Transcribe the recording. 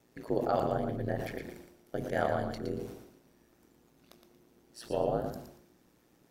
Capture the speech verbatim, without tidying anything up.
a cool outline of an entry, like the outline tool. Swalla.